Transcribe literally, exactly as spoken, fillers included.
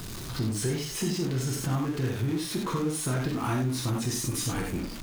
sechzig und das ist damit der höchste Kurs seit dem einundzwanzigsten zweiten